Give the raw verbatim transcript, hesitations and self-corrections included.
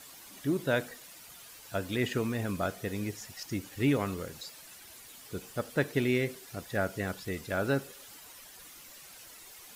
To तक। अगले show में हम बात करेंगे सिक्सटी थ्री ऑनवर्ड्स। तो तब तक के लिए अब चाहते हैं आपसे इजाज़त।